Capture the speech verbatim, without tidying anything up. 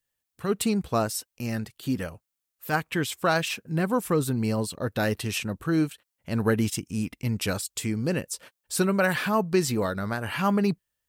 Protein Plus, and Keto. Factor's fresh, never frozen meals are dietitian approved and ready to eat in just two minutes. So no matter how busy you are, no matter how many